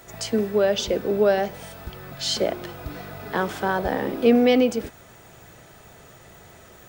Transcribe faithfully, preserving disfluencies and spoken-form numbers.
To worship, worth-ship our Father in many different